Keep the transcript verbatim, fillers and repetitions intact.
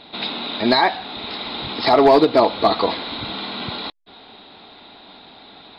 And that is how to weld a belt buckle.